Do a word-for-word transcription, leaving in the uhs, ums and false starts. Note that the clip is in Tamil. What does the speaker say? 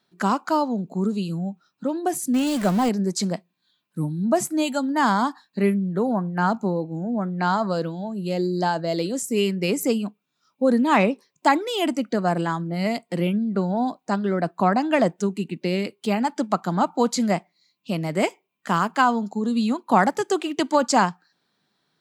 காக்காவும் குருவியும் ரொம்ப ஸ்நேகமா இருந்துச்சுங்க. ரொம்ப ஸ்நேகம்னா ரெண்டும் ஒன்னா போகும், ஒன்னா வரும், எல்லா வேலையும் சேர்ந்தே செய்யும். ஒரு நாள் தண்ணி எடுத்துக்கிட்டு வரலாம்னு ரெண்டும் தங்களோட குடங்களை தூக்கிக்கிட்டு கிணத்து பக்கமா போச்சுங்க. என்னது, காக்காவும் குருவியும் குடத்தை தூக்கிக்கிட்டு போச்சா?